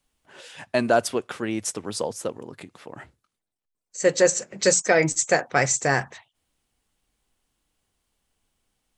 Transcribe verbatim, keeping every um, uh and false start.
And that's what creates the results that we're looking for. So just, just going step by step.